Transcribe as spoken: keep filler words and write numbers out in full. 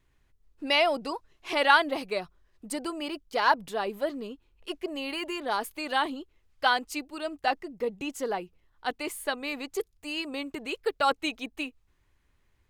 ਮੈਂ ਉਦੋਂ ਹੈਰਾਨ ਰਹਿ ਗਿਆ ਜਦੋਂ ਮੇਰੇ ਕੈਬ ਡਰਾਈਵਰ ਨੇ ਇੱਕ ਨੇੜੇ ਦੇ ਰਸਤੇ ਰਾਹੀਂ ਕਾਂਚੀਪੁਰਮ ਤੱਕ ਗੱਡੀ ਚੱਲਾਈ ਅਤੇ ਸਮੇਂ ਵਿੱਚ ਤੀਹ ਮਿੰਟ ਦੀ ਕਟੌਤੀ ਕੀਤੀ।